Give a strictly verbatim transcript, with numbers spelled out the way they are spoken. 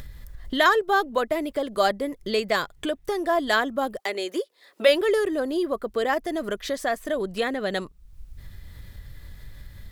Lal Bagh botanical garden లేదా క్లుప్తంగా లాల్ బాగ్ అనేది బెంగళూరులోని ఒక పురాతన వృక్షశాస్త్ర ఉద్యానవనం.